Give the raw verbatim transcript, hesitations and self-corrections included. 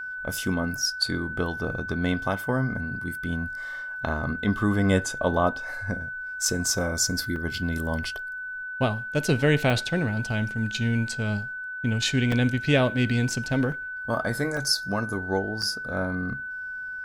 a few months to build uh, the main platform, and we've been um, improving it a lot since uh, since we originally launched. Wow, that's a very fast turnaround time from June to, you know, shooting an M V P out maybe in September. Well, I think that's one of the roles um,